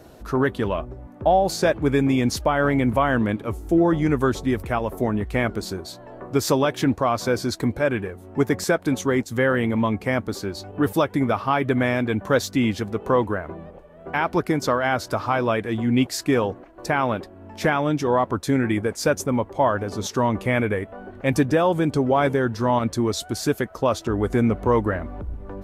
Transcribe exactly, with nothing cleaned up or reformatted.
curricula, all set within the inspiring environment of four University of California campuses. The selection process is competitive, with acceptance rates varying among campuses, reflecting the high demand and prestige of the program. Applicants are asked to highlight a unique skill, talent, challenge or opportunity that sets them apart as a strong candidate, and to delve into why they're drawn to a specific cluster within the program.